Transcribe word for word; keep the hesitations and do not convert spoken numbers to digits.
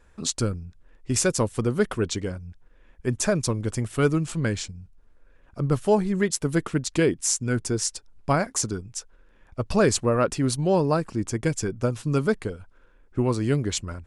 Done, he set off for the vicarage again, intent on getting further information, and before he reached the vicarage gates noticed, by accident, a place whereat he was more likely to get it than from the vicar, who was a youngish man.